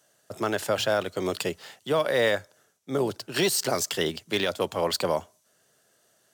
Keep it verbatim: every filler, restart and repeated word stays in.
Att man är för kärlek och mot krig. Jag är mot Rysslands krig, vill jag att vår paroll ska vara.